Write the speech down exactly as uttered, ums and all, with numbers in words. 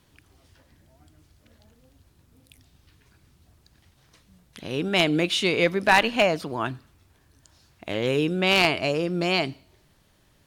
Amen. Make sure everybody has one. Amen. Amen.